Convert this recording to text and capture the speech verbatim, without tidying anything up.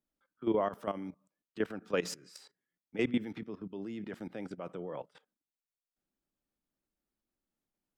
who are from different places, maybe even people who believe different things about the world.